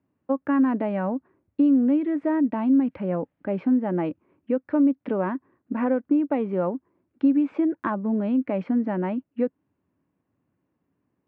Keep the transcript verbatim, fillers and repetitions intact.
कानाडायाव इं नैरोजा दाइन मायथाइयाव गायसनजानाय यक्षमित्रआ भारतनि बायजोआव गिबिसिन आबुङै गायसनजानाय